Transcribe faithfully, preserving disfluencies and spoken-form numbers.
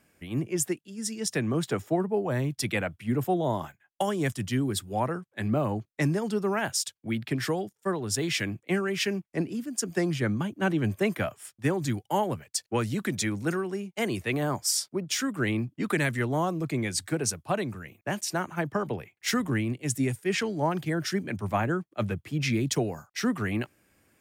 is the easiest and most affordable way to get a beautiful lawn. All you have to do is water and mow, and they'll do the rest. Weed control, fertilization, aeration, and even some things you might not even think of. They'll do all of it, while you can do literally anything else. With TruGreen, you can have your lawn looking as good as a putting green. That's not hyperbole. TruGreen is the official lawn care treatment provider of the P G A Tour. TruGreen